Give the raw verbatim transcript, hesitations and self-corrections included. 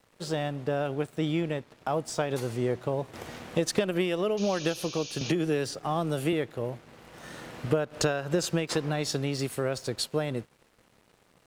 and uh, with the unit outside of the vehicle. It's going to be a little more difficult to do this on the vehicle, but uh, this makes it nice and easy for us to explain it.